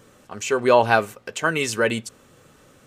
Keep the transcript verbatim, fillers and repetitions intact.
I'm sure we all have attorneys ready